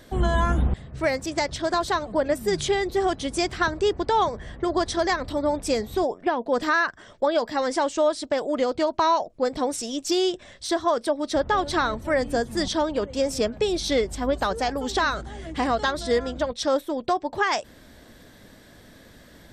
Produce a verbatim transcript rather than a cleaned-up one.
了啊！夫人竟在车道上滚了四圈，最后直接躺地不动。路过车辆统统减速绕过他。网友开玩笑说是被物流丢包、滚筒洗衣机。事后救护车到场，夫人则自称有癫痫病史才会倒在路上。还好当时民众车速都不快。